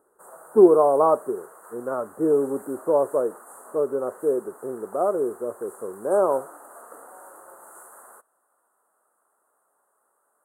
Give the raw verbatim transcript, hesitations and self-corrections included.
threw it all out there. And now dealing with this, so I was like, so then I said the thing about it is, I said, so now